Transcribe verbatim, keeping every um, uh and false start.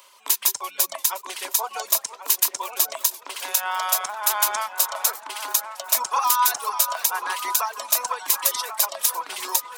Follow me, I go there, follow you. Follow me. You bad, and I dey bad the way you dey shake up for me.